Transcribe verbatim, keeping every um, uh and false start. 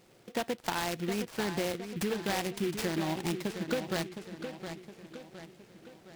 Wake up at five, read for a bit, do a gratitude journal, and cook a good breakfast.